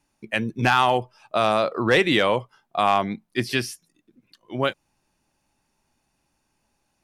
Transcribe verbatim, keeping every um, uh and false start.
and now uh, radio. Um, it's just when